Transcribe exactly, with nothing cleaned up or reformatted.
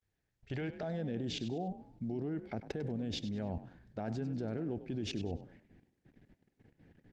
비를 땅에 내리시고 물을 밭에 보내시며 낮은 자를 높이 드시고